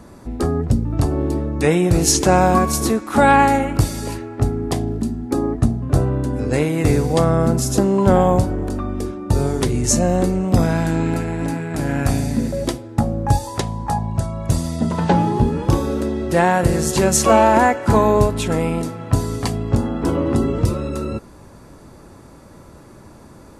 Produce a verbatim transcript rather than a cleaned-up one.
Baby starts to cry. The lady wants to know the reason why. Daddy's just like Coltrane.